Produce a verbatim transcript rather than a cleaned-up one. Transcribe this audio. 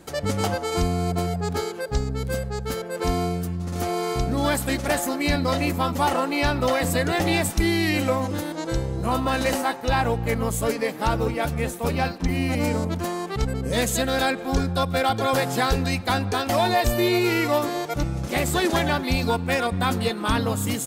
No estoy presumiendo ni fanfarroneando, ese no es mi estilo. Nomás les aclaro que no soy dejado ya que estoy al tiro. Ese no era el punto, pero aprovechando y cantando les digo que soy buen amigo, pero también malo si